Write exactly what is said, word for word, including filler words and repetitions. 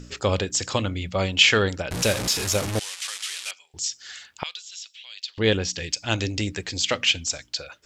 safeguard its economy by ensuring that debt is at more appropriate levels. How does this apply to real estate and indeed the construction sector?